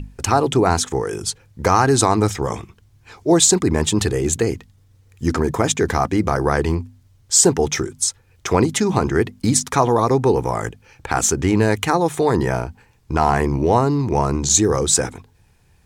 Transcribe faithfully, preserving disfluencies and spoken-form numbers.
The title to ask for is God is on the Throne, or simply mention today's date. You can request your copy by writing Simple Truths, twenty-two hundred East Colorado Boulevard, Pasadena, California, nine one one zero seven.